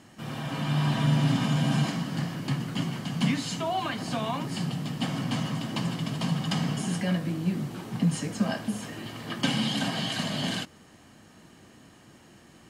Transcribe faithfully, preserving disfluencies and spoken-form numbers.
You stole my songs. This is gonna be you in six months.